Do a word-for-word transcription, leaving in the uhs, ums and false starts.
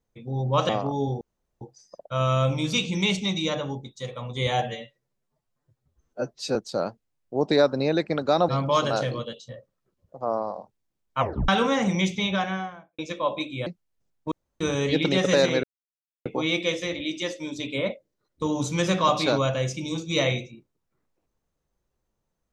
वो बहुत है हाँ। वो। म्यूजिक हिमेश ने दिया था वो पिक्चर का, मुझे याद है। अच्छा अच्छा, वो तो याद नहीं है लेकिन गाना हाँ बहुत सुना अच्छा है, है। बहुत अच्छा है। हाँ। आपको मालूम है हिमेश ने ये गाना कहीं से कॉपी किया? ये तो नहीं रिलीजियस पता यार ऐसे, मेरे को। कोई एक ऐसे रिलीजियस म्यूजिक है, तो उसमें से कॉपी अच्छा। हुआ था, इसकी न्यूज भी आई थी।